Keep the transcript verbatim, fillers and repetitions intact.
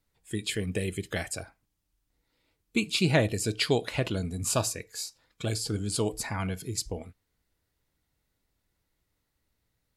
featuring David Guetta. Beachy Head is a chalk headland in Sussex, close to the resort town of Eastbourne.